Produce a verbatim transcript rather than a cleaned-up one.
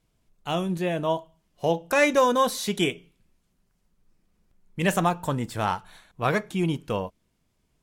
アウンジェイの北海道の四季。皆様こんにちは。和楽器ユニット